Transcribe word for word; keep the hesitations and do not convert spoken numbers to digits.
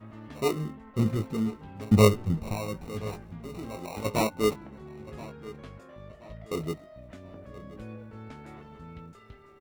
certain interesting numbers and parts that are, this is a lot about this, about this, about this.